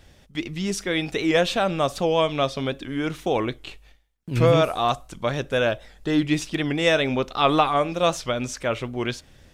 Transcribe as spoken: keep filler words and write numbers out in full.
vi, vi ska ju inte erkänna samerna som ett urfolk. För mm. att, vad heter det, det är ju diskriminering mot alla andra svenskar som bor i